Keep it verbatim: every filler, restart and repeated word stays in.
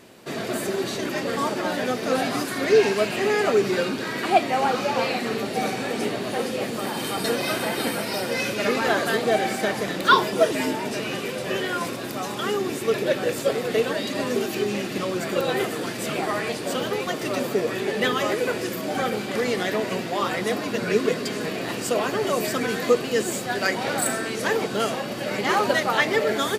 You should have been confident enough to only do three. What's the matter with you? I had no idea. We got, we got a second and two. Oh, you know, I always look at this. If they don't do it in the three, you can always go to another one. So, so I don't like to do four. Now, I ended up with four on three, and I don't know why. I never even knew it. So I don't know if somebody put me as, did I, I don't know. I, I never not